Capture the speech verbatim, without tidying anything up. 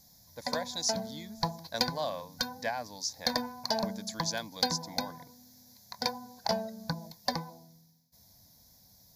The freshness of youth and love dazzles him with its resemblance to morning.